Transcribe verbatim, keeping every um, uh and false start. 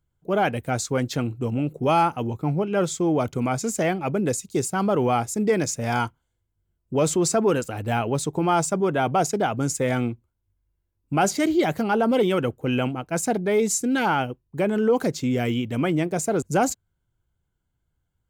kura da kasuwancin domin kuwa abokan hulɗarsu wato masu sayan abin da suke samarwa sun daina saya. Wasu saboda tsada, wasu kuma saboda ba su da abin sayan. Masu sharhi akan al'amuran yau da kullum a ƙasar dai suna ganin lokaci yayi da manyan ƙasar za su